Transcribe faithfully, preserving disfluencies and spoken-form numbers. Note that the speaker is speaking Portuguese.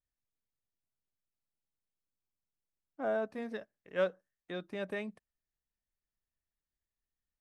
É, eu tenho, eu, eu tenho até